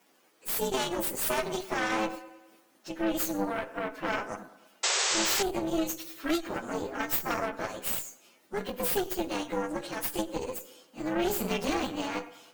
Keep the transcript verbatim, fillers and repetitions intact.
Seed angles of seventy-five degrees or more are a problem. You see them used frequently on smaller bikes. Look at the seat tip angle and look how steep it is. And the reason they're doing that